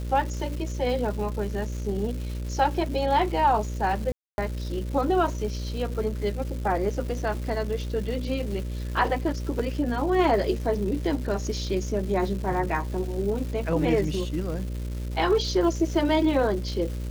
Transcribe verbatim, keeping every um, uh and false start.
Pode ser que seja alguma coisa assim, só que é bem legal, sabe? Aqui, quando eu assistia, por incrível que pareça, eu pensava que era do estúdio Ghibli, até que eu descobri que não era, e faz muito tempo que eu assisti esse A Viagem para a Gata, muito tempo mesmo. É o mesmo estilo, é? É um estilo assim semelhante.